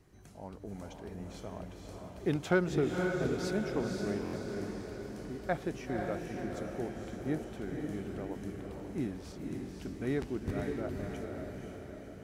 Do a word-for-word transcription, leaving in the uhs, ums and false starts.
on almost any side. In terms of an essential ingredient, the attitude I think it's important to give to new development is, is to be a good neighbour and to